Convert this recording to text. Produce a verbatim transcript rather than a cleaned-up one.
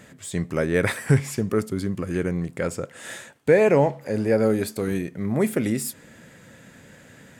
sin playera. Siempre estoy sin playera en mi casa. Pero el día de hoy estoy muy feliz.